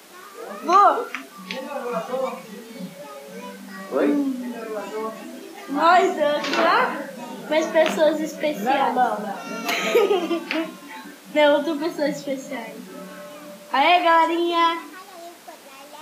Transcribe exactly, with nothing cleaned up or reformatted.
Bu. Oi? Nós, Ângela, mas pessoas especiais. Não, não, não. Não, outras pessoas especiais. Aê, galerinha!